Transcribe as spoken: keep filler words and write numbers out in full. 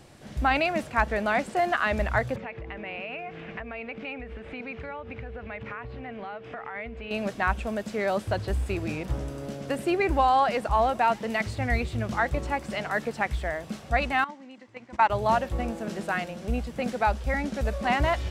My name is Catherine Larson. I'm an architect M A, and my nickname is the Seaweed Girl because of my passion and love for R and D-ing with natural materials such as seaweed. The Seaweed Wall is all about the next generation of architects and architecture. Right now, we need to think about a lot of things when designing. We need to think about caring for the planet,